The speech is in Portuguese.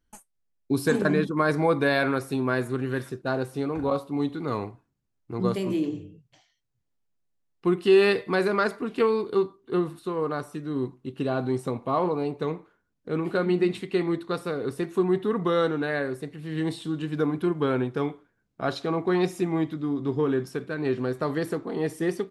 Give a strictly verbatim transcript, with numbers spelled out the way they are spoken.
O sertanejo mais moderno, assim, mais universitário, assim, eu não gosto muito, não. Não gosto muito. Entendi. Porque, mas é mais porque eu, eu, eu sou nascido e criado em São Paulo, né? Então eu nunca me identifiquei muito com essa. Eu sempre fui muito urbano, né? Eu sempre vivi um estilo de vida muito urbano. Então acho que eu não conheci muito do, do rolê do sertanejo, mas talvez se eu conhecesse, eu